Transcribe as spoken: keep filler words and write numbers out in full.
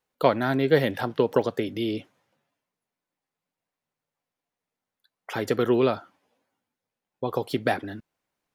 ก่อนหน้านี้ก็เห็นทำตัวปกติดีใครจะไปรู้ล่ะว่าเขาคิดแบบนั้น